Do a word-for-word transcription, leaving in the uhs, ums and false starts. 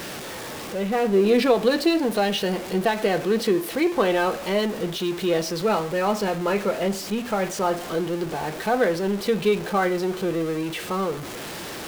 They have the usual Bluetooth. In fact, they have Bluetooth three point oh and a G P S as well. They also have micro S D card slots under the back covers, and a two gig card is included with each phone.